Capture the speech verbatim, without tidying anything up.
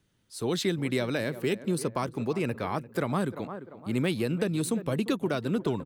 Social மீடியாவுல fake நியூஸ பார்க்கும்போது எனக்கு ஆத்திரமா இருக்கும். இனிமே எந்த நியூஸும் படிக்கக் கூடாதுன்னு தோணும்.